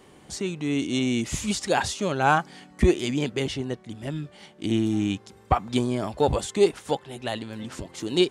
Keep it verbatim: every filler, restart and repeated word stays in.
série de frustration là que eh bien Berger net lui-même et qui pas gagner encore parce que faut que nèg là lui-même lui fonctionner